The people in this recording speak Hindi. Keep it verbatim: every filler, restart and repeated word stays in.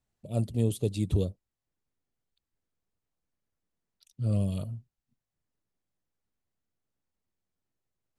अंत में उसका जीत हुआ। हाँ